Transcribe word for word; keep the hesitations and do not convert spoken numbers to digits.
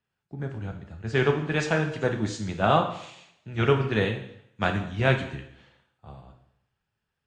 꾸며보려 합니다. 그래서 여러분들의 사연 기다리고 있습니다. 음, 여러분들의 많은 이야기들, 어,